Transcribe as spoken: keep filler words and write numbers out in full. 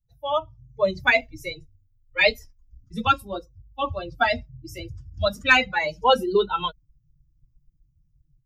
four point five percent, right, is equal to what? four point five percent multiplied by, what's the loan amount?